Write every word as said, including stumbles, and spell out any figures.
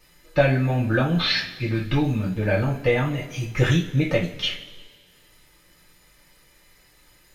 Totalement blanche et le dôme de la lanterne est gris métallique.